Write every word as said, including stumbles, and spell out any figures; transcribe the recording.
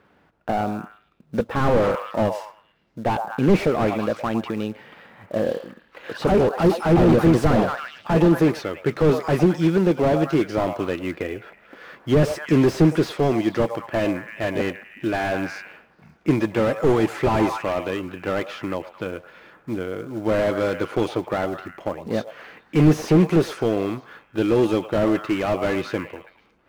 um, the power of that initial argument, that fine-tuning, uh, support I, I, I don't think designer. So. I don't think so, because I think even the gravity example that you gave, yes, in the simplest form, you drop a pen and it lands in the direct, or it flies rather in the direction of the, the wherever the force of gravity points. Yep. In the simplest form, the laws of gravity are very simple.